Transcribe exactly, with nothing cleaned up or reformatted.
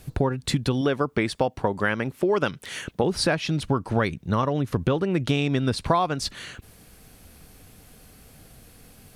reported to deliver baseball programming for them. Both sessions were great, not only for building the game in this province,